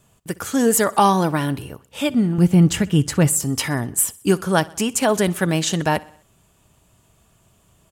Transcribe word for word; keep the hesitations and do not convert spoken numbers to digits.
The clues are all around you, hidden within tricky twists and turns. You'll collect detailed information about